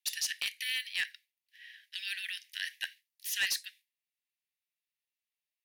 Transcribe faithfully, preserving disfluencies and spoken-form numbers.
itsensä eteen ja aloin odottaa, että saisiko